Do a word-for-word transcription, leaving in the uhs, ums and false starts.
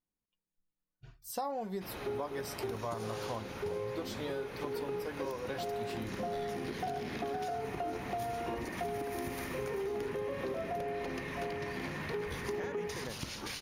Całą więc uwagę skierowałem na konia, widocznie trącącego resztki sił.